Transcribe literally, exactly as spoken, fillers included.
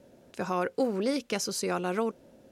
Vi har olika sociala roller.